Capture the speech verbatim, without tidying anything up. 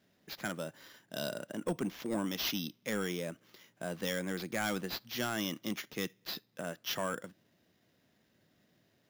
there's kind of a uh, an open forum-ishy area uh, there, and there's a guy with this giant, intricate uh, chart of